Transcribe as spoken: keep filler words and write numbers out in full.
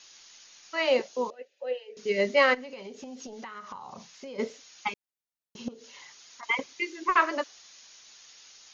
我也我我也觉得这样就感觉心情大好，吃也是开心，就是他们的